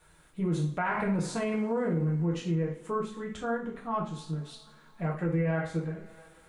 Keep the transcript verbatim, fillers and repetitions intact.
He was back in the same room in which he had first returned to consciousness after the accident.